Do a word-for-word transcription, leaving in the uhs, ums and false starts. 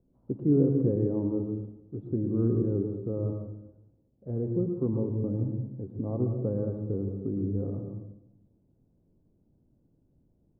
The Q S K on this receiver is uh, adequate for most things. It's not as fast as the uh,